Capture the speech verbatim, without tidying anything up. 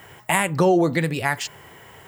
At Go, we're going to be actually